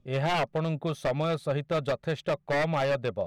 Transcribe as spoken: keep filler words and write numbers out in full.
ଏହା ଆପଣଙ୍କୁ ସମୟ ସହିତ ଯଥେଷ୍ଟ କମ୍ ଆୟ ଦେବ।